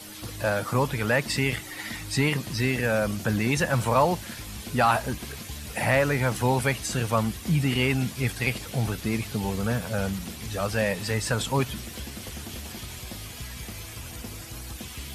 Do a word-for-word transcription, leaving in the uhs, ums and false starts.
uh, grote gelijk, zeer, zeer, zeer uh, belezen en vooral ja, heilige voorvechtster van iedereen heeft recht om verdedigd te worden. Hè. Uh, ja, zij, zij is zelfs ooit